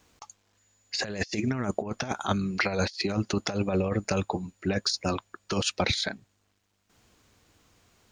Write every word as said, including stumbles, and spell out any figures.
Se li assigna una quota amb relació al total valor del complex del dos per cent.